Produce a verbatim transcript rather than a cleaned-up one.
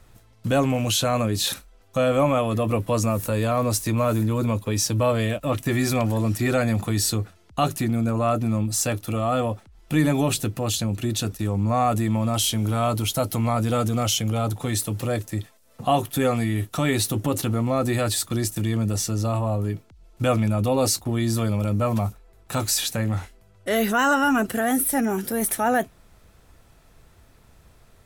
Belmo Mušanović, koja je veoma evo, dobro poznata javnosti i mladim ljudima koji se bave aktivizmom, volontiranjem, koji su aktivni u nevladinom sektoru. A evo, prije nego uopšte počnemo pričati o mladima u našem gradu, šta to mladi radi u našem gradu, koji su to projekti aktuelni, koje su to potrebe mladih, ja ću iskoristiti vrijeme da se zahvalim Belmi na dolasku i izdvojeno vreme. Belma, kako si, šta ima? E, hvala vama prvenstveno, to jest hvala